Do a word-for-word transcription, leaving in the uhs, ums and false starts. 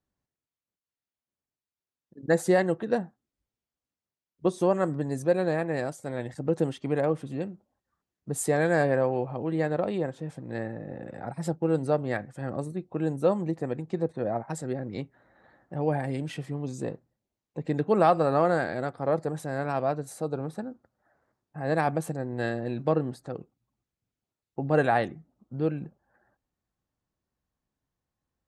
الناس يعني وكده؟ بُص، هو أنا بالنسبة لي أنا يعني أصلًا يعني خبرتي مش كبيرة أوي في الgym، بس يعني أنا لو هاقول يعني رأيي، أنا شايف إن على حسب كل نظام يعني، فاهم قصدي؟ كل نظام ليه تمارين كده بتبقى على حسب يعني إيه، هو هيمشي فيهم إزاي. لكن لكل عضلة، لو أنا أنا قررت مثلًا ألعب عضلة الصدر مثلًا، هنلعب مثلًا البار المستوي والبار العالي، دول